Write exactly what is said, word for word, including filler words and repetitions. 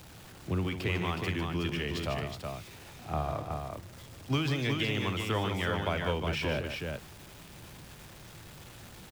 when we came on to do Blue Jays talk. Uh, uh, losing a game on a throwing error by Bo Bichette